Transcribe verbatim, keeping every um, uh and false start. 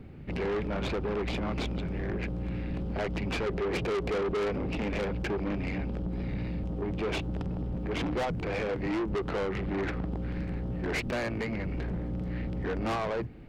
There is no Subedic Johnsons in here acting Secretary of State the other day, and we can't have too many. And we just just got to have you because of your your standing and your knowledge.